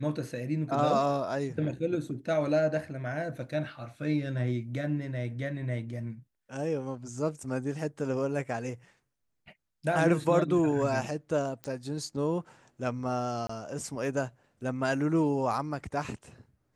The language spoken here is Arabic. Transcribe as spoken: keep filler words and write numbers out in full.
موتى السائرين اه وكده اهو. اه ايوه. لما خلص وبتاع ولا داخله معاه، فكان حرفيا هيتجنن هيتجنن هيتجنن. ايوه ما بالظبط، ما دي الحته اللي بقول لك عليها. لا جون عارف سنو ده برضو حاجه. حته بتاعت جون سنو، لما اسمه ايه ده، لما قالوا له عمك تحت.